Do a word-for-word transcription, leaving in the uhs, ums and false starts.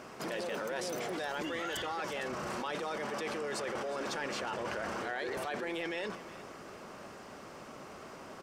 You guys get arrested for that. I'm bringing a dog in. My dog in particular is like a bull in a china shop. Okay. All right. If I bring him in,